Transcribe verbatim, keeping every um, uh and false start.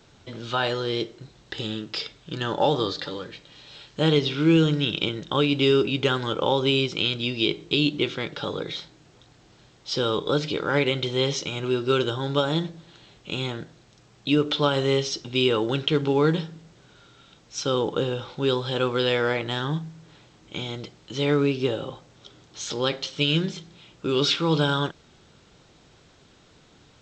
violet, pink, you know, all those colors. That is really neat, and all you do, you download all these and you get eight different colors. So let's get right into this, and we'll go to the home button and you apply this via Winterboard. So uh, we'll head over there right now, and there we go. Select themes. We will scroll down.